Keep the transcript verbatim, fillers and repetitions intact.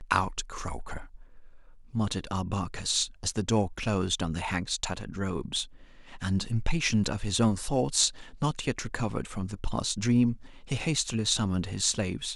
"Out, Croaker," muttered Arbarchus as the door closed on the hag's tattered robes, and, impatient of his own thoughts, not yet recovered from the past dream, he hastily summoned his slaves.